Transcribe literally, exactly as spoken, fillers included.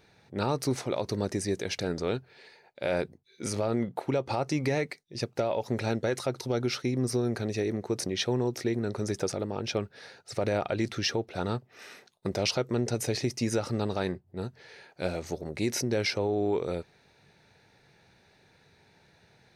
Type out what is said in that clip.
nahezu vollautomatisiert erstellen soll. Äh, es war ein cooler Party-Gag. Ich habe da auch einen kleinen Beitrag drüber geschrieben, so, den kann ich ja eben kurz in die Shownotes legen, dann können sich das alle mal anschauen. Das war der Alitu-Show-Planer. Und da schreibt man tatsächlich die Sachen dann rein. Ne? Äh, worum geht's in der Show? Äh,